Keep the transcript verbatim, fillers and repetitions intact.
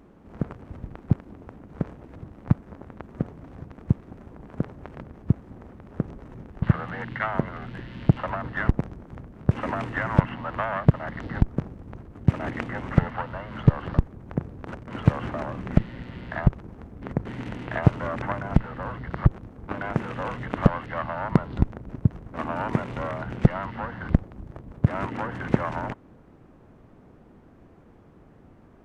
Some of them some of them generals from the north, and I could give and I could give them three or four names of those names of those fellows, and and uh, point out that those good point out that those good fellows go home and go home and uh, the armed forces the armed forces go home.